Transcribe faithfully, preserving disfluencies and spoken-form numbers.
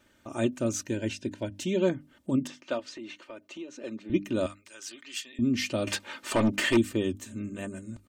altersgerechte Quartiere und darf sich Quartiersentwickler der südlichen Innenstadt von Krefeld nennen.